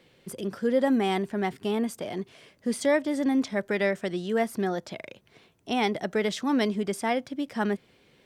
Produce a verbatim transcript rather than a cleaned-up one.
included a man from Afghanistan who served as an interpreter for the U S military, and a British woman who decided to become a